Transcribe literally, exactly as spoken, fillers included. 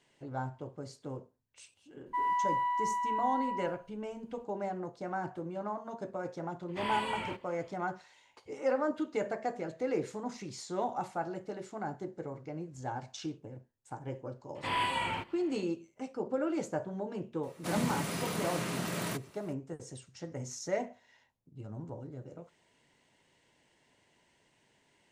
è arrivato questo, cioè testimoni del rapimento, come hanno chiamato mio nonno, che poi ha chiamato mia mamma, che poi ha chiamato... Eravamo tutti attaccati al telefono fisso a fare le telefonate per organizzarci, per fare qualcosa. Quindi, ecco, quello lì è stato un momento drammatico che oggi, praticamente, se succedesse, Dio non voglia, vero?